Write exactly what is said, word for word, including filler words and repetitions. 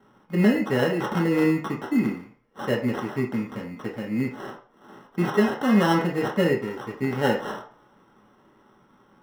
"The Major is coming in to tea," said Missus Whittington to her niece. "He's just gone round to the stables with his horse."